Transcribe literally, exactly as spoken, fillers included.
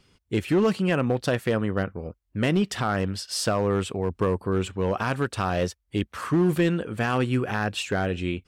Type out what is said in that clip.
If you're looking at a multifamily rental, many times sellers or brokers will advertise a proven value add strategy